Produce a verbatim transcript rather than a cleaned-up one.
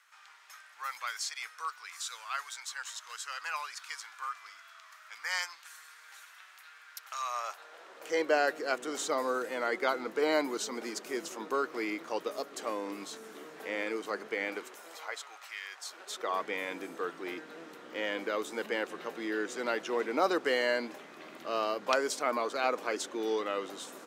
run by the city of Berkeley. So I was in San Francisco, so I met all these kids in Berkeley. And then uh, came back after the summer, and I got in a band with some of these kids from Berkeley called the Uptones, and it was like a band of high school kids, a ska band in Berkeley. And I was in that band for a couple of years. Then I joined another band. Uh, by this time I was out of high school, and I was just